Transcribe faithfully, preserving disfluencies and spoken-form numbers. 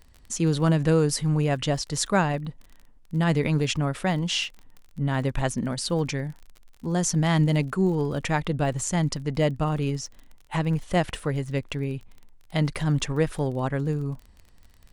He was one of those whom we have just described, neither English nor French, neither peasant nor soldier, less a man than a ghoul attracted by the scent of the dead bodies, having theft for his victory, and come to riffle Waterloo.